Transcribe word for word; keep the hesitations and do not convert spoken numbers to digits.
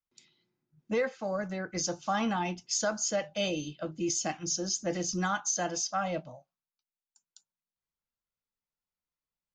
Therefore, there is a finite subset A of these sentences that is not satisfiable.